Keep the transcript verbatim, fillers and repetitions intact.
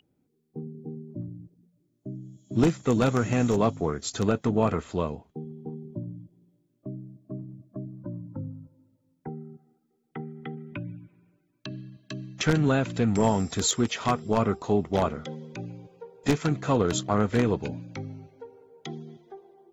Lift the lever handle upwards to let the water flow. Turn left and wrong to switch hot water, cold water. Different colors are available.